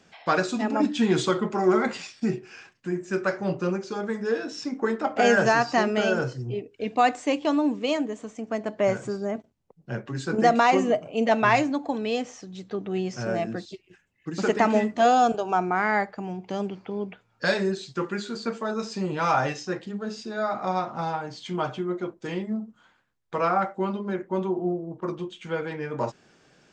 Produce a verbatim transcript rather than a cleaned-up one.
Parece tudo É uma bonitinho, só que o problema é que tem que você está contando que você vai vender cinquenta peças, cem Exatamente. peças. E, e pode ser que eu não venda essas cinquenta peças, né? É, é, por isso você tem Ainda que mais, todo. ainda mais no começo de tudo isso, É né? isso. Porque Por isso você você tem está que. montando uma marca, montando tudo. É isso. Então, por isso você faz assim: ah, esse aqui vai ser a, a, a estimativa que eu tenho para quando, o mer- quando o, o produto estiver vendendo bastante.